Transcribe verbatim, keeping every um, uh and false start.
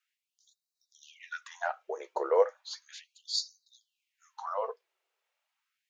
Y latina unicolor significa unicolor.